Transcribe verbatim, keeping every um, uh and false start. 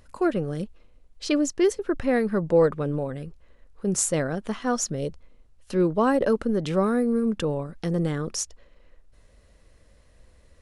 Accordingly, she was busy preparing her board one morning when Sarah, the housemaid, threw wide open the drawing-room door and announced,